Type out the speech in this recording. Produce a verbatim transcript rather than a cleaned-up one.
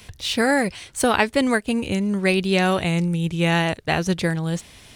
Sure. So I've been working in radio and media as a journalist